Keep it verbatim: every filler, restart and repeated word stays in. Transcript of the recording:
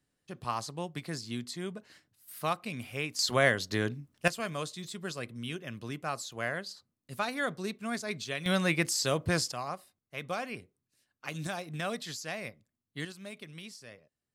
Is it possible? Because YouTube fucking hates swears, dude. That's why most YouTubers like mute and bleep out swears. If I hear a bleep noise, I genuinely get so pissed off. Hey, buddy, I know, I know what you're saying. You're just making me say it.